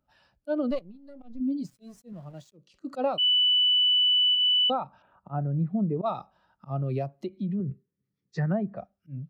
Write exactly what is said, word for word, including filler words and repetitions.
なのでみんな真面目に先生の話を聞くからがあの日本ではあのやっているんじゃないか、うん、